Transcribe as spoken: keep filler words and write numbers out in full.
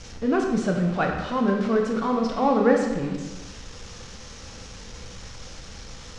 It must be something quite common, for it's in almost all the recipes.